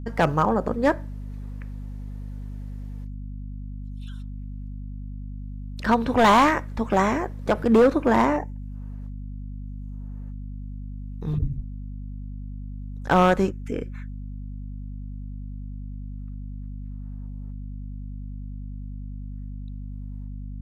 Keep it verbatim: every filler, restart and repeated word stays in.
cầm máu là tốt nhất. Không, thuốc lá, thuốc lá trong cái điếu thuốc lá. Ừ. Ờ thì, thì